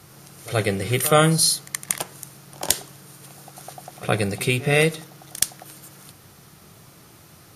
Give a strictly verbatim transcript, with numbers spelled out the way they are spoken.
plug in the headphones, plug in the keypad,